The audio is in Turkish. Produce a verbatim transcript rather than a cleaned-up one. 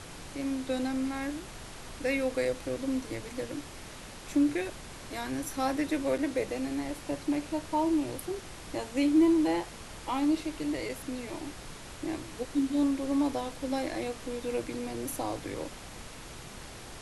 ettiğim dönemlerde yoga yapıyordum diyebilirim. Çünkü yani sadece böyle bedenini esnetmekle kalmıyorsun. Ya zihnin de aynı şekilde esniyor. Yani bulunduğun duruma daha kolay ayak uydurabilmeni sağlıyor.